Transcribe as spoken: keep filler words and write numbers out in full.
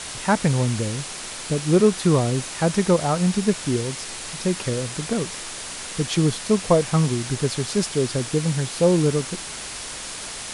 It happened one day that little Two Eyes had to go out into the fields to take care of the goat, but she was still quite hungry because her sisters had given her so little to